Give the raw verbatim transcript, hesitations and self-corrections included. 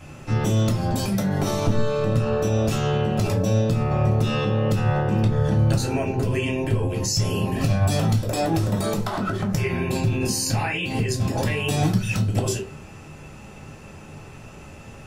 Does a Mongolian go insane? Inside his brain, those